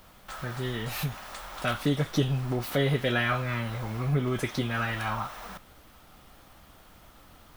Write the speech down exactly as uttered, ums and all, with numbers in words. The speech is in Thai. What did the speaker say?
พี่แต่พี่ก็กินบุฟเฟ่ไปแล้วไงผมก็ไม่รู้จะกินอะไรแล้วอ่ะ